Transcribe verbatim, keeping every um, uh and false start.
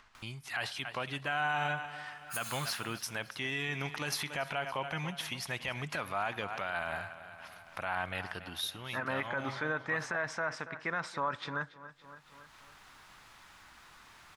Acho que pode dar, dar bons frutos, né? Porque não classificar para a Copa é muito difícil, né? Que é muita vaga para para América do Sul. Então... A América do Sul ainda tem essa, essa, essa pequena sorte, né?